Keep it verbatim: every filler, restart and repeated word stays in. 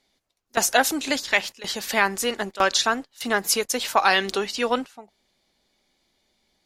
Das öffentlich-rechtliche Fernsehen in Deutschland finanziert sich vor allem durch die Rundfunkgebühren.